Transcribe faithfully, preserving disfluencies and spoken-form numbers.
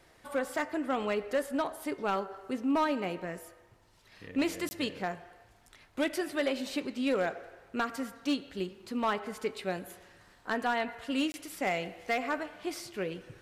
for a second runway does not sit well with my neighbours. Yeah, Mister Yeah, Speaker, yeah. Britain's relationship with Europe matters deeply to my constituents, and I am pleased to say they have a history